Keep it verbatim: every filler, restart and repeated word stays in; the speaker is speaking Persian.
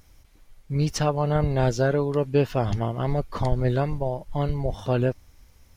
می توانم نظر او را بفهمم، اما کاملا با آن مخالفم.